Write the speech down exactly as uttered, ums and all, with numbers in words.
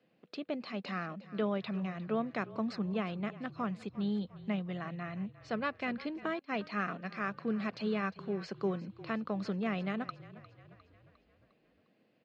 ที่เป็นไทยทาวน์โดยทำงานร่วมกับกงสุลใหญ่ณนครซิดนีย์ในเวลานั้นสำหรับการขึ้นป้ายไทยทาวน์นะคะคุณหัตถยาคูสกุลท่านกงสุลใหญ่ณนคร